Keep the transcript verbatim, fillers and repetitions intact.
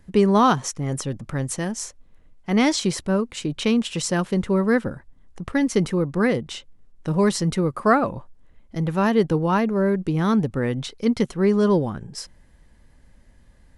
"Be lost," answered the princess. And as she spoke, she changed herself into a river, the prince into a bridge, the horse into a crow, and divided the wide road beyond the bridge into three little ones.